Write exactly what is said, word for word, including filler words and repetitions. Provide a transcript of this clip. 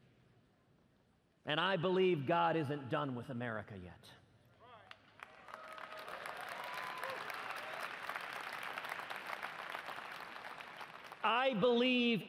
And I believe God isn't done with America yet. I believe